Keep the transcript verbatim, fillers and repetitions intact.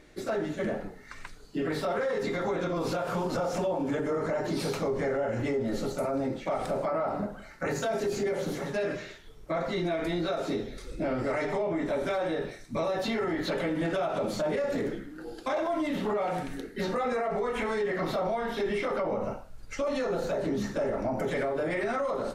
Ставить рядом. И представляете, какой это был заслон для бюрократического перерождения со стороны партаппарата. Представьте себе, что секретарь партийной организации, райкома и так далее, баллотируется кандидатом в Советы, а его не избрали. Избрали рабочего или комсомольца или еще кого-то. Что делать с таким секретарем? Он потерял доверие народа.